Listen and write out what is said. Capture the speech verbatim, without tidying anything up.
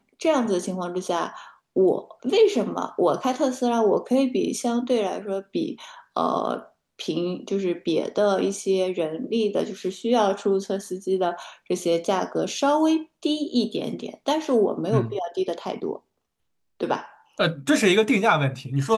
这样子的情况之下，我为什么我开特斯拉，我可以比相对来说比呃平就是别的一些人力的，就是需要出租车司机的这些价格稍微低一点点，但是我没有必嗯。要低的太多，对吧？呃，这是一个定价问题。你说